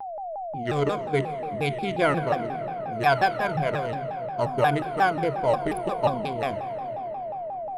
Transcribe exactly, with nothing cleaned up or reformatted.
Europe ਵਿੱਚ ਦੇਖੀ ਜਾਣ ਵਾਲੀ ਜ਼ਿਆਦਾਤਰ ਹੈਰੋਇਨ ਅਫਗਾਨਿਸਤਾਨ ਦੇ ਪਾਕਿਟ ਤੋਂ ਆਉਂਦੀ ਹੈ।